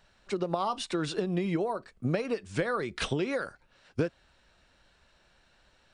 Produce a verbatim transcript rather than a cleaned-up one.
After the mobsters in New York made it very clear that